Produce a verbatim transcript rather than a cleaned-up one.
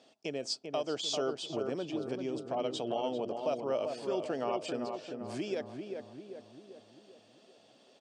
in its in other its S E R Ps with images, with videos, products, along with a plethora of filtering options via